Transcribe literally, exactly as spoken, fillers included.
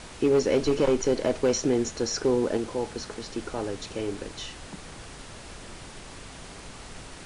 He was educated at Westminster School and Corpus Christi College, Cambridge.